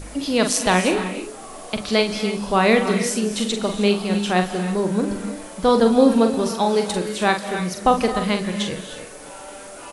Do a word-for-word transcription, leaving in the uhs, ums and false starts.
Thinking of starting? At length he inquired, and seemed to think of making a trifling movement, though the movement was only to extract from his pocket a handkerchief.